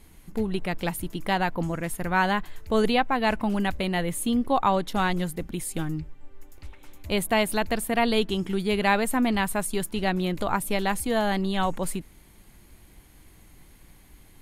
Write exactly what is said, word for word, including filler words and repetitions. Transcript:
pública clasificada como reservada podría pagar con una pena de cinco a ocho años de prisión. Esta es la tercera ley que incluye graves amenazas y hostigamiento hacia la ciudadanía opositora.